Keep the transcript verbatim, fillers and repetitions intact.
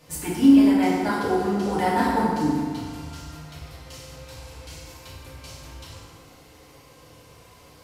Das Bedienelement nach oben oder nach unten.